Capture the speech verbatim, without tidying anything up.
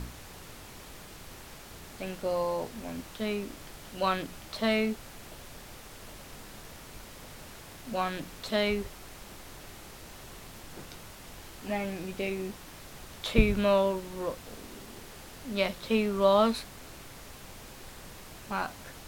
Single, one, two, one, two, one, two. Then you do two more, yeah, two rows. Like